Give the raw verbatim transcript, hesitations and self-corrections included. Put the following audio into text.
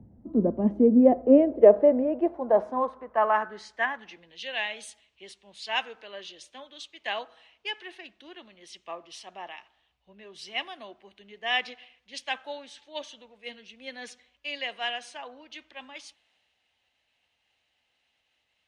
da parceria entre a FHEMIG, Fundação Hospitalar do Estado de Minas Gerais, responsável pela gestão do hospital, e a Prefeitura Municipal de Sabará. Romeu Zema, na oportunidade, destacou o esforço do governo de Minas em levar a saúde para mais